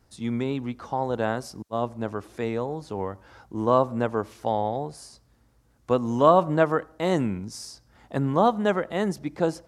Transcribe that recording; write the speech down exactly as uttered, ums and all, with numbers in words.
So you may recall it as love never fails or love never falls. But love never ends. And love never ends because